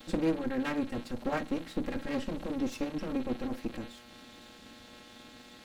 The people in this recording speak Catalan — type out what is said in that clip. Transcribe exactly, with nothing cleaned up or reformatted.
viuen en hàbitats aquàtics i prefereixen condicions oligotròfiques.